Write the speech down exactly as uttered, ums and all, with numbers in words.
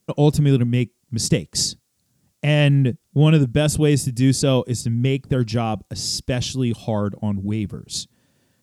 ultimately to make mistakes. And one of the best ways to do so is to make their job especially hard on waivers.